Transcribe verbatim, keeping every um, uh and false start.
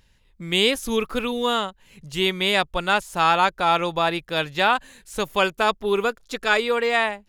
में सुर्खरू आं जे में अपना सारा कारोबारी कर्जा सफलतापूर्वक चुकाई ओड़ेआ ऐ।